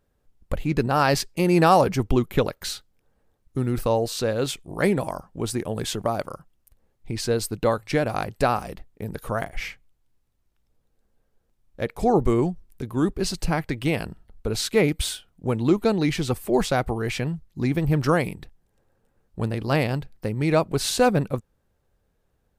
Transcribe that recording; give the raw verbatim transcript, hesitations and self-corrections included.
But he denies any knowledge of Blue Kylix. Unuthal says Raynar was the only survivor. He says the Dark Jedi died in the crash. At Korribu, the group is attacked again, but escapes when Luke unleashes a Force apparition, leaving him drained. When they land, they meet up with seven of